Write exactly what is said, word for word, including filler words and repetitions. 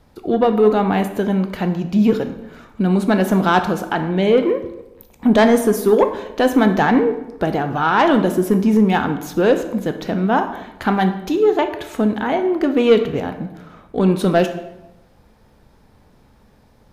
Oberbürgermeisterin kandidieren. Und dann muss man das im Rathaus anmelden. Und dann ist es so, dass man dann bei der Wahl, und das ist in diesem Jahr am zwölften September, kann man direkt von allen gewählt werden. Und zum Beispiel